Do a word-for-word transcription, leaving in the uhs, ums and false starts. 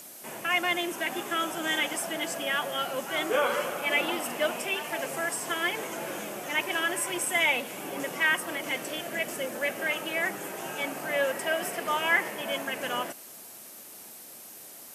Hi, my name's Becky Conzelman. I just finished the Outlaw Open, and I used goat tape for the first time. And I can honestly say, in the past when I've had tape rips, they've ripped right here, and through toes to bar, they didn't rip at all.